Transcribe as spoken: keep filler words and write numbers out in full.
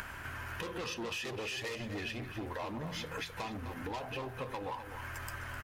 Totes les seves sèries i programes estan doblats al català.